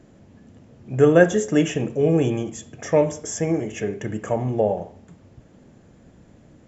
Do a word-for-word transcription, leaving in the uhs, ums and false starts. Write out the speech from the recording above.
The legislation only needs Trump's signature to become law.